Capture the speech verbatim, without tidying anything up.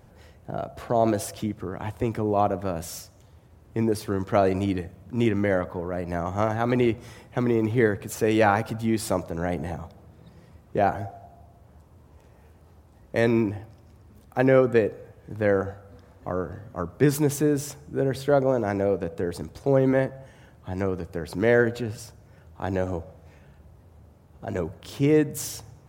uh, promise keeper. I think a lot of us in this room probably need need a miracle right now, huh? How many how many in here could say, yeah, I could use something right now? Yeah. And I know that there are, are businesses that are struggling. I know that there's employment. I know that there's marriages. I know I know kids